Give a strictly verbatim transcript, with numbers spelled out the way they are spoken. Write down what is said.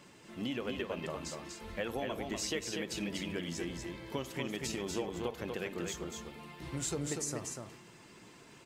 ni leur indépendance. Elle rompt avec des siècles de médecine individualisée, construit une médecine aux ordres d'autres intérêts que le soin. Nous sommes médecins.